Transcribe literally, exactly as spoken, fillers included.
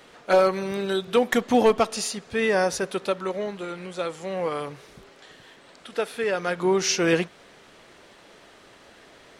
Euh, donc pour participer à cette table ronde, nous avons euh, tout à fait à ma gauche Eric